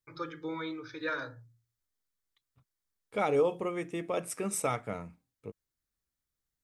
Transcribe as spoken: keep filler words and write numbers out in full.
Tô de bom aí no feriado? Cara, eu aproveitei para descansar, cara.